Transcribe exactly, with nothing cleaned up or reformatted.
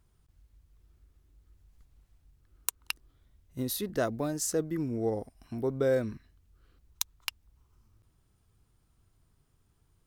Nsu da bɔnsa bi mu wɔ mbobaa mu.